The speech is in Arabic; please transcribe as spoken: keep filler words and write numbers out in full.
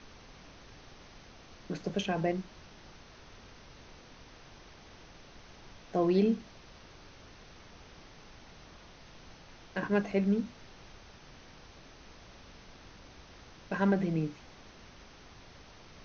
مصطفى شعبان. طويل. احمد حلمي. محمد هنيدي.